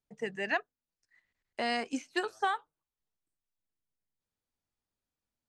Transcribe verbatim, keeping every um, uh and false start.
ederim. Ee, istiyorsan